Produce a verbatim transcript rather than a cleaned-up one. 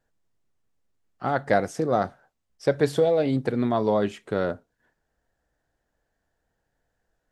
Ah, cara, sei lá. Se a pessoa ela entra numa lógica.